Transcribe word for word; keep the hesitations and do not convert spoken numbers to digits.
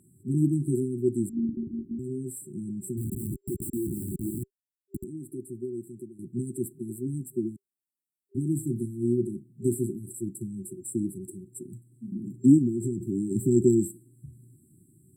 meetings with these guys, and sometimes you always get to really think about not just business, but what is the value that this is actually trying to achieve and capture? Mm-hmm. Do you measure it too? I feel like there's